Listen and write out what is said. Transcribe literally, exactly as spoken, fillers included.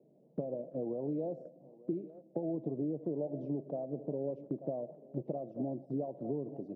para a U L S e, para o outro dia, foi logo deslocado para o Hospital de Trás-os-Montes e Alto Douro. Quer dizer,